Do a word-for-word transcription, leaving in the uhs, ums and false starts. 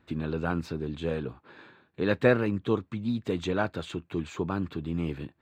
nella danza del gelo, e la terra intorpidita e gelata sotto il suo manto di neve,